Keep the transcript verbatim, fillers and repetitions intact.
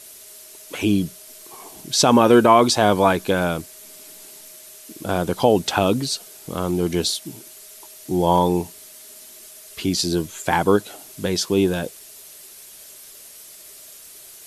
he, some other dogs have like, uh, uh, they're called tugs. Um, they're just long pieces of fabric, basically, that